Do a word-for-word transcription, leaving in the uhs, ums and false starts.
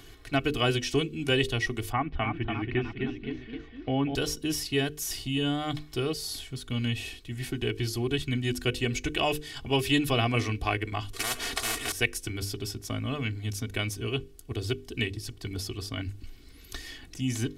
knappe dreißig Stunden werde ich da schon gefarmt haben für diese Kiste. Und das ist jetzt hier das, ich weiß gar nicht, die wievielte Episode, ich nehme die jetzt gerade hier am Stück auf, aber auf jeden Fall haben wir schon ein paar gemacht. Die sechste müsste das jetzt sein, oder? Wenn ich mich jetzt nicht ganz irre. Oder siebte, nee, die siebte müsste das sein. Die siebte.